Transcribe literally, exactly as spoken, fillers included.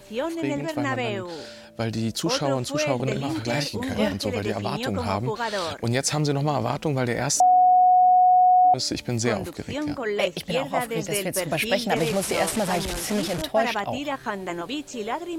in el Bernabéu. Weil die Zuschauer und Zuschauerinnen immer vergleichen können und so, weil die Erwartungen haben. Und jetzt haben sie nochmal Erwartungen, weil der erste Ich bin sehr aufgeregt. Ja. Ich bin auch aufgeregt, dass wir jetzt drüber sprechen, aber ich muss dir erst mal sagen, ich bin ziemlich enttäuscht auch.